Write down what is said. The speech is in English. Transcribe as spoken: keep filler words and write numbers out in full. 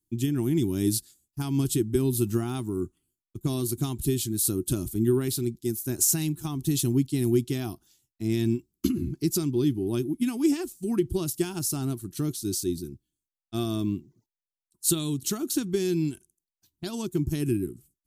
in general anyways, how much it builds a driver because the competition is so tough. And you're racing against that same competition week in and week out. And it's unbelievable. Like, you know, we have forty plus guys sign up for trucks this season. Um, so trucks have been hella competitive